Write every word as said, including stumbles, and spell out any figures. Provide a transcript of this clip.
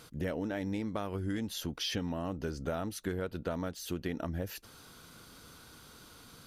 Der uneinnehmbare Höhenzug Chemin des Dames gehörte damals zu den am Heft